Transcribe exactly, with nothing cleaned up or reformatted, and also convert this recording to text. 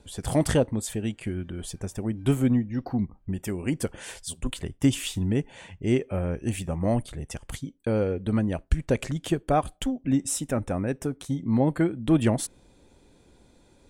cette rentrée atmosphérique de cet astéroïde devenu du coup météorite, surtout qu'il a été filmé et euh, évidemment qu'il a été repris euh, de manière putaclic par tous les sites internet qui manquent d'audience.